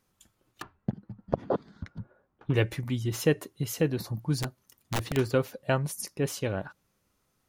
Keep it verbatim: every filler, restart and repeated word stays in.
Il a publié sept essais de son cousin, le philosophe Ernst Cassirer.